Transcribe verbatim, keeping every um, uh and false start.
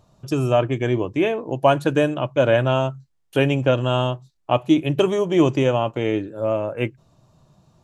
पच्चीस हजार के करीब होती है। वो पाँच छः दिन आपका रहना, ट्रेनिंग करना, आपकी इंटरव्यू भी होती है वहां पे। अ, एक